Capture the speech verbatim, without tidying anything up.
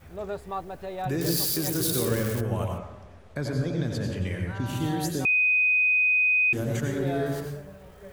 This is the story of Nawad. As a maintenance engineer, he hears things. Gun training.